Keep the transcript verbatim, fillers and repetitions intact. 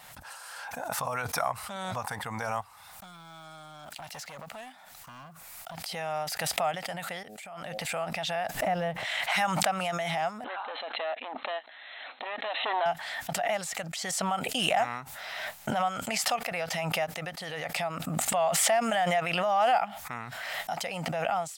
förut, ja. Mm. Vad tänker du om det då? Mm, att jag ska jobba på det. Mm. Att jag ska spara lite energi från utifrån kanske. Eller hämta med mig hem. Lite så att jag inte... Det är det fina att vara älskad precis som man är. Mm. När man misstolkar det och tänker att det betyder att jag kan vara sämre än jag vill vara. Mm. Att jag inte behöver ansvara.